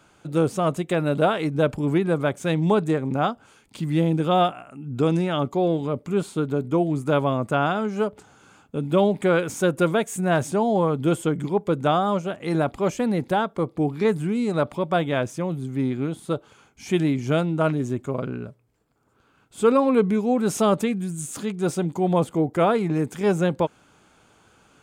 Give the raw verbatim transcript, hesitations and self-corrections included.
de Santé Canada est d'approuver le vaccin Moderna qui viendra donner encore plus de doses davantage. Donc, cette vaccination de ce groupe d'âge est la prochaine étape pour réduire la propagation du virus chez les jeunes dans les écoles. Selon le bureau de santé du district de Simcoe-Muskoka, il est très important